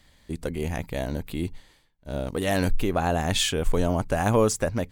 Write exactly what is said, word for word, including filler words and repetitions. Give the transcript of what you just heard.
itt a gé há ká elnöki, vagy elnökké válás folyamatához, tehát meg